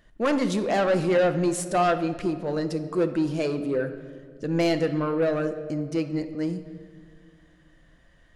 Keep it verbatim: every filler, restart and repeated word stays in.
When did you ever hear of me starving people into good behavior? Demanded Marilla indignantly.